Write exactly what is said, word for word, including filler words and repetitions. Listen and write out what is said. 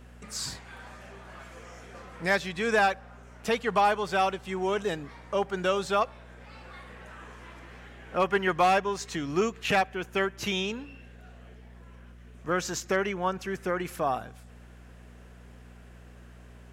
And as you do that, take your Bibles out if you would and open those up. Open your Bibles to Luke chapter thirteen, verses thirty-one through thirty-five.